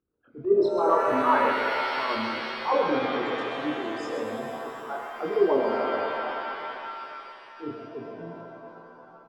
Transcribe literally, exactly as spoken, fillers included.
But they just flat out deny it. Um, I would never think that's what Jesus was saying. I, I really want to know. If, if